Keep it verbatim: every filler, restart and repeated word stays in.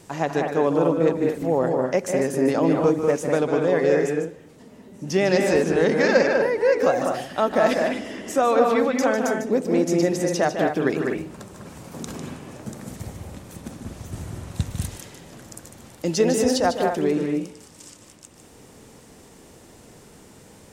I had to go a little bit before Exodus, and the only book that's available there is Genesis. Very good. Very good, class. Okay. So if you would turn to, with me to Genesis chapter three. In Genesis chapter three,